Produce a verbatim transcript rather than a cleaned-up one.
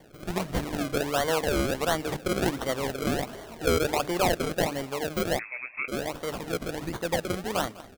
della loro grande esperienza, loro maturata un po' nel loro lavoro, le nostre associazioni viste da trentun anni.